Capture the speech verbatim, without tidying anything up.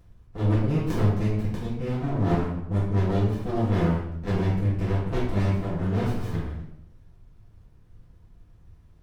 When we need something to keep being the war with the roads full of air, then we pick it up quickly if necessary.